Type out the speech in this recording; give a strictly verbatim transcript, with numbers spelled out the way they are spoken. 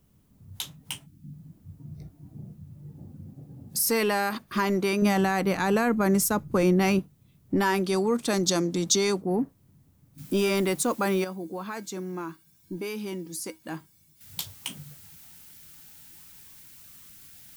Sela hande nyalade alarba ni sappo e nai nange wurtan jamdi jego yende toban yahugo ha jemma be hendu sedda.